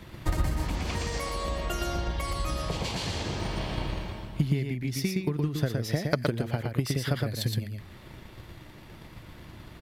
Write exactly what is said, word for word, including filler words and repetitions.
ये BBC Urdu service है। अब्दुल्ला फारूकी से खबर सुनिए।